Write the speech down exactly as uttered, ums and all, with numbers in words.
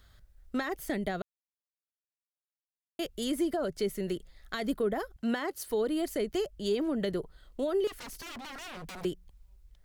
Maths అంటావా? ఈజీగా వచ్చేసింది. అది కూడా మ్యాథ్స్ ఫోర్ ఇయర్స్ అయితే ఏం ఉండదు, ఓన్లీ ఫస్ట్ ఇయర్లోనే ఉంటుంది.